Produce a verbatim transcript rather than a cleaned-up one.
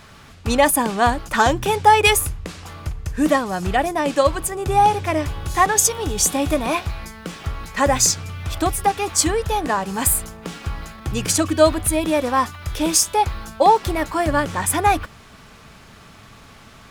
皆さんは探検隊です。普段は見られない動物に出会えるから楽しみにしていてね。ただし一つだけ注意点があります。肉食動物エリアでは決して大きな声は出さない。